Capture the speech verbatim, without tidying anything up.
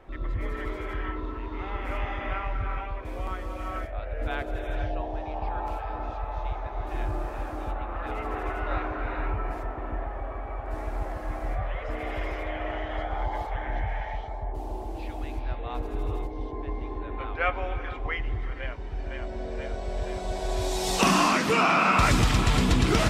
The fact that so many churches seem to have chewing them up, spitting them out. The devil is waiting for them. them, them, them.